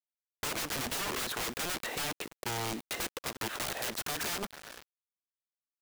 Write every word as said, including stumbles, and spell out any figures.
what we're going to do is we're going to take the tip of the flathead screwdriver